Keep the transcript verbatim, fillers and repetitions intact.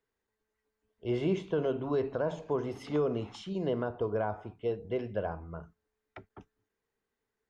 Esistono due trasposizioni cinematografiche del dramma.